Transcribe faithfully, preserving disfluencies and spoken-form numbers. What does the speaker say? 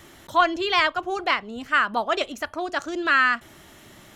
คนที่แล้วก็พูดแบบนี้ค่ะบอกว่าเดี๋ยวอีกสักครู่จะขึ้นมา